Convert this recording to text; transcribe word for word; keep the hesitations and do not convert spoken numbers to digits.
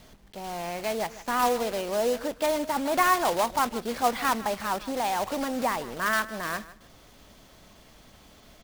แกแกอย่าเศร้าไปเลยเว้ยคือแกยังจำไม่ได้หรอว่าความผิดที่เขาทำไปคราวที่แล้วคือมันใหญ่มากนะ